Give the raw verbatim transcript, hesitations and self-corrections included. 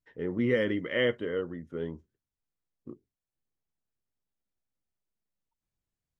And we had him after everything.